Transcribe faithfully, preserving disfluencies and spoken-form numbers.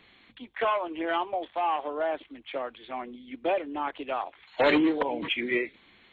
Keep calling here. I'm going to file harassment charges on you. You better knock it off. What do you want, Huey?